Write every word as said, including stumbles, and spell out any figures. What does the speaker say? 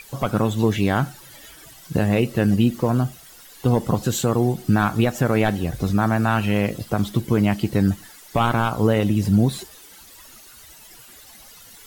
Opak rozložia hej, ten výkon toho procesoru na viacero jadier. To znamená, že tam vstupuje nejaký ten paralelizmus.